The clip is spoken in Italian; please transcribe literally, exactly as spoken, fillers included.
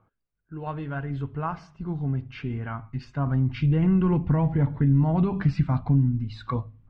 Lo aveva reso plastico come cera e stava incidendolo proprio a quel modo che si fa con un disco.